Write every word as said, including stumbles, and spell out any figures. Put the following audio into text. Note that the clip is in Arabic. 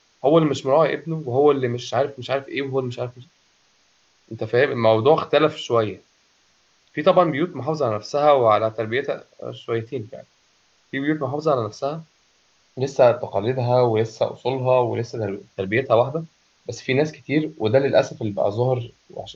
هو اللي مش مراعي ابنه، وهو اللي مش عارف مش عارف ايه، وهو اللي مش عارف مش... انت فاهم الموضوع اختلف شويه. في طبعا بيوت محافظه على نفسها وعلى تربيتها شويتين يعني. في بيوت محافظه على نفسها لسه تقاليدها ولسه اصولها ولسه تربيتها واحده. بس في ناس كتير، وده للاسف اللي بقى ظاهر،